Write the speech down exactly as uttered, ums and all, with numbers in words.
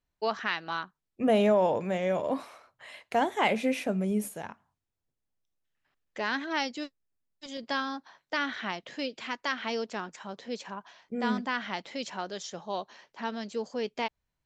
过海吗？没有没有，赶海是什么意思啊？赶海就就是当大海退，它大海有涨潮退潮，嗯当大海退潮的时候，他们就会带